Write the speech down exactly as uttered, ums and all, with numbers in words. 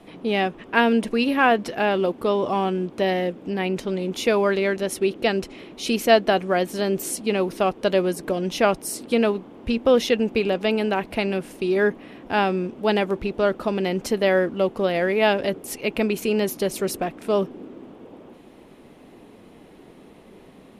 Yeah, and we had a local on the nine till noon show earlier this week, and she said that residents, you know, thought that it was gunshots. You know, people shouldn't be living in that kind of fear um, whenever people are coming into their local area. It's it can be seen as disrespectful.